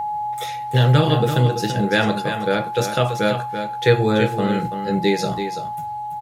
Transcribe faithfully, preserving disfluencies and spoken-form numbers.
In Andorra befindet sich ein Wärmekraftwerk, das Kraftwerk Teruel von Endesa.